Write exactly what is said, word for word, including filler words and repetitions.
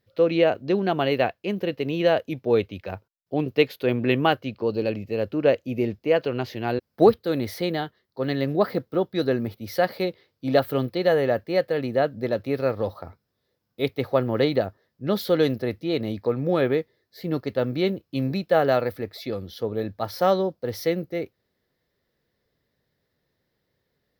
historia de una manera entretenida y poética. Un texto emblemático de la literatura y del teatro nacional, puesto en escena con el lenguaje propio del mestizaje y la frontera de la teatralidad de la Tierra Roja. Este Juan Moreira no solo entretiene y conmueve, sino que también invita a la reflexión sobre el pasado, presente